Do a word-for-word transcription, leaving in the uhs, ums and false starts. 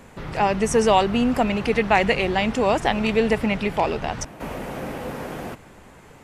Uh, this has all been communicated by the airline to us, and we will definitely follow that.